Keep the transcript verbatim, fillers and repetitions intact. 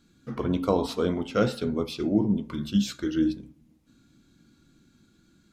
проникала своим участием во все уровни политической жизни.